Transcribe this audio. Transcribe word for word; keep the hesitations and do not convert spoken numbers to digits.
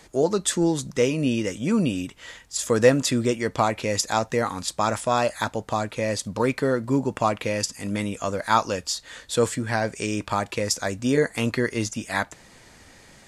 all the tools they need, that you need, for them to get your podcast out there on Spotify, Apple Podcasts, Breaker, Google Podcasts, and many other outlets. So if you have a podcast idea, Anchor is the app.